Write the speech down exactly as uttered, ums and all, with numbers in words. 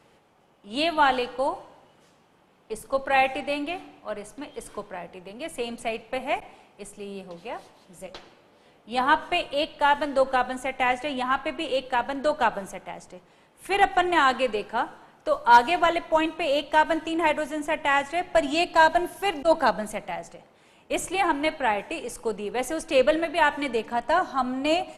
ये वाले को इसको प्रायोरिटी देंगे और इसमें इसको प्रायोरिटी देंगे, सेम साइड पे है इसलिए ये हो गया Z। यहाँ पे एक कार्बन दो कार्बन से अटैच्ड है, यहाँ पे भी एक कार्बन दो कार्बन से अटैच्ड है। फिर अपन ने आगे देखा तो आगे वाले पॉइंट पे एक कार्बन तीन हाइड्रोजन से अटैच्ड है, पर ये कार्बन फिर दो कार्बन से अटैच्ड है, इसलिए हमने प्रायोरिटी इसको दी। वैसे उस टेबल में भी आपने देखा था हमने